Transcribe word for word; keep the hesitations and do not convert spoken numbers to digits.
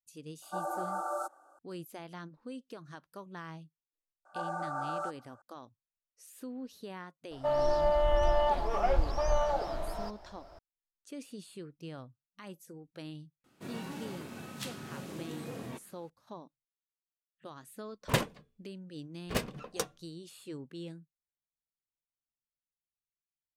这个时阵，位在南非共和国内的两个内陆国苏夏地区，也有索托，就是受到艾滋病以及结核病所苦。赖索托人民的尤其受命。